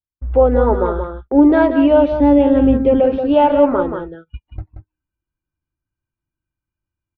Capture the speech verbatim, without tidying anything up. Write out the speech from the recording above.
Ponoma, una diosa de la mitología romana.